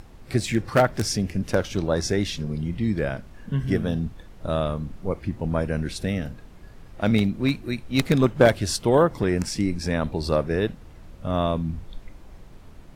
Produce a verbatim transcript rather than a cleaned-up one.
because you're practicing contextualization when you do that, mm-hmm. given um, what people might understand. I mean, we, we you can look back historically and see examples of it. Um,